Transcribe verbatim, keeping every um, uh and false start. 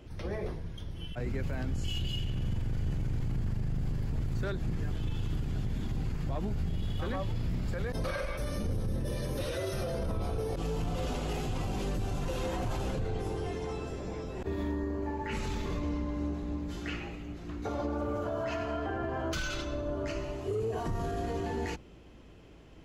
आइए फैंस, चल बाबू चले चले।